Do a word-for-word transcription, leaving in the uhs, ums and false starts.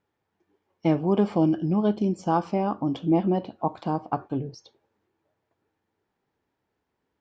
Er wurde von Nurettin Zafer und Mehmet Oktav abgelöst.